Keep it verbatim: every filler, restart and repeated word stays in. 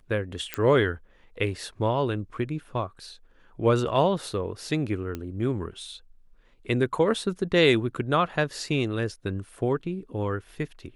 Their destroyer, a small and pretty fox, was also singularly numerous. In the course of the day we could not have seen less than forty or fifty.